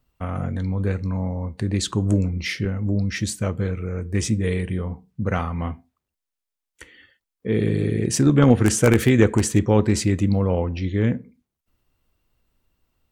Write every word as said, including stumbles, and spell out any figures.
nel moderno tedesco Wunsch. Wunsch sta per desiderio, brama. E se dobbiamo prestare fede a queste ipotesi etimologiche,